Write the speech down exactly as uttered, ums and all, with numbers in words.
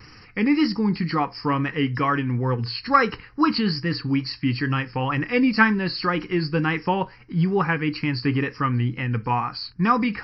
And it is going to drop from a Garden World Strike, which is this week's feature Nightfall, and anytime this strike is the Nightfall, you will have a chance to get it from the end boss. Now, because